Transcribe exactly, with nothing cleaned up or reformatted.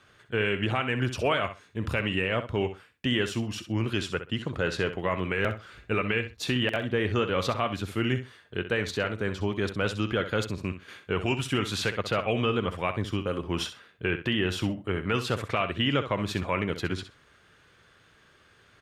Uh, vi har nemlig, tror jeg, en premiere på D S U's udenrigsværdikompas her i programmet med jer, eller med til jer i dag hedder det, og så har vi selvfølgelig uh, dagens stjerne, dagens hovedgæst, Mads Hvidbjerg Christensen, uh, hovedbestyrelsessekretær og medlem af forretningsudvalget hos uh, D S U, uh, med til at forklare det hele og komme med sine holdninger til det.